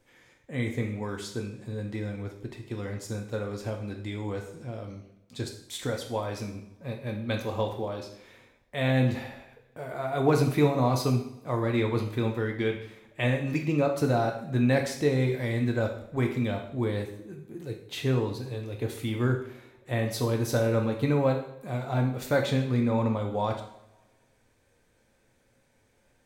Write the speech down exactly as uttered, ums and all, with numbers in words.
anything worse than, than dealing with a particular incident that I was having to deal with, um, just stress-wise and, and, and mental health-wise. And I wasn't feeling awesome already. I wasn't feeling very good. And leading up to that, the next day I ended up waking up with like chills and like a fever. And so I decided, I'm like, you know what? I'm affectionately known on my watch